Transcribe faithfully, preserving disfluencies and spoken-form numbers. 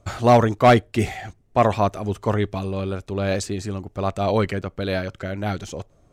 Laurin kaikki parhaat avut koripalloille tulee esiin silloin, kun pelataan oikeita pelejä, jotka ei ole näytösottoja.